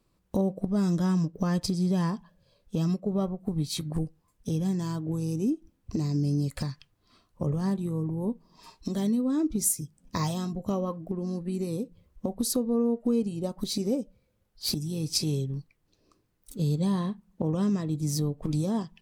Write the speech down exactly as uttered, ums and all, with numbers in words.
okuba ng'amukwatirira yamukuba bukubi kigwo era n'agwa eri n'amenyeka. Olwali olwo nga ne Wampisi ayambuka waggulu mu bire okusobola okweriira ku kire kiri ekyeru. Era olwamaliriza okulya